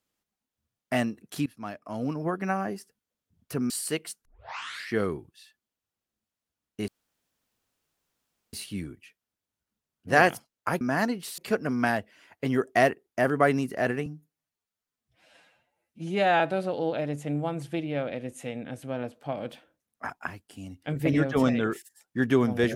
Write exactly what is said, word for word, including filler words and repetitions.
and keeps my own organized to six shows is, is huge. That's yeah. I managed couldn't imagine. And you're ed- everybody needs editing. Yeah, those are all editing. One's video editing as well as pod. I, I can't. And, and you're doing the you're doing oh, visual